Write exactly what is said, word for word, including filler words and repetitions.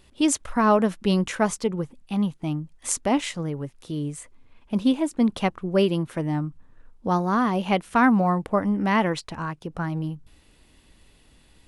He's proud of being trusted with anything, especially with keys, and he has been kept waiting for them, while I had far more important matters to occupy me.